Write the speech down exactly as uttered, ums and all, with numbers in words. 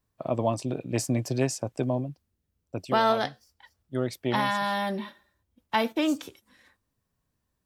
other ones li listening to this at the moment that you well, are having, your experiences? Um, I think